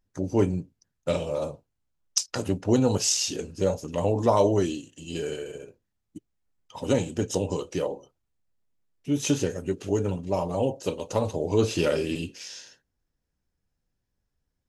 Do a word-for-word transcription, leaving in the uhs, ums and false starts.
不会呃感觉不会那么咸这样子，然后辣味也好像也被中和掉了，就是吃起来感觉不会那么辣，然后整个汤头喝起来